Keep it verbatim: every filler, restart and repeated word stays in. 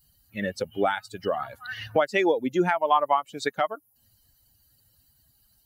and it's a blast to drive. Well, I tell you what, we do have a lot of options to cover.